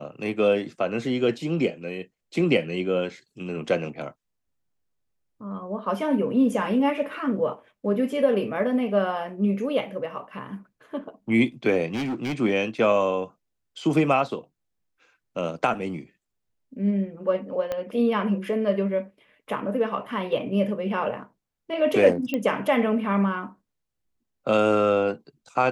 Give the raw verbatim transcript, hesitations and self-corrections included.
啊，那个反正是一个经典的经典的一个那种战争片儿。啊，我好像有印象，应该是看过，我就记得里面的那个女主演特别好看。女对女主女主演叫苏菲玛索，呃，大美女。嗯，我我的印象挺深的，就是长得特别好看，眼睛也特别漂亮。那个这个对，剧是讲战争片儿吗？呃，他